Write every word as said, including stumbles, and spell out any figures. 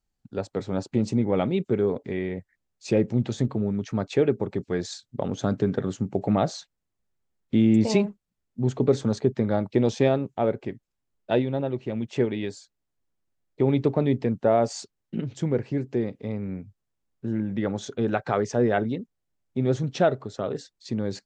las personas piensen igual a mí, pero eh, sí hay puntos en común mucho más chévere porque pues vamos a entenderlos un poco más. Y sí, Sí, busco personas que tengan, que no sean, a ver, que hay una analogía muy chévere y es, qué bonito cuando intentas sumergirte en, el- digamos, eh, la cabeza de alguien y no es un charco, ¿sabes? Sino es